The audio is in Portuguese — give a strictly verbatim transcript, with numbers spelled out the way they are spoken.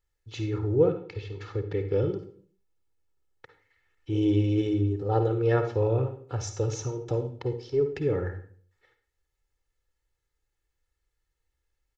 de rua que a gente foi pegando. E lá na minha avó a situação tá um pouquinho pior.